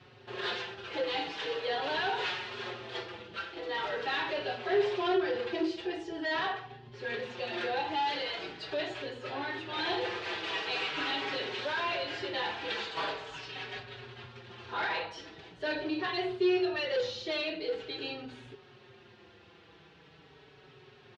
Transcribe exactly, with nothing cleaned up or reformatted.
Connect the yellow. And now we're back at the first one where the pinch twist is at. So we're just going to go ahead and twist this orange one and connect it right into that pinch twist. All right. So can you kind of see the way the shape is being